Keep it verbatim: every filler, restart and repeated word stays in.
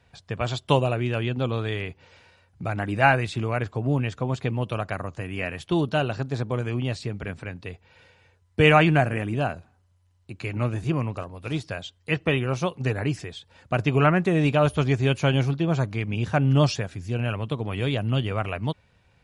Te pasas toda la vida oyendo lo de banalidades y lugares comunes, cómo es que en moto la carrocería eres tú, tal, la gente se pone de uñas siempre enfrente. Pero hay una realidad, y que no decimos nunca los motoristas, es peligroso de narices. Particularmente he dedicado estos dieciocho años últimos a que mi hija no se aficione a la moto como yo y a no llevarla en moto.